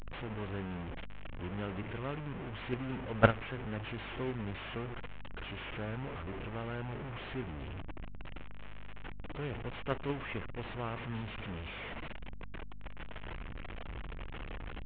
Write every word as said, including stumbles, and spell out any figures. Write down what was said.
osvobození by měl vytrvalým úsilím obracet nečistou mysl k čistému a vytrvalému úsilí. To je podstatou všech posvátných knih.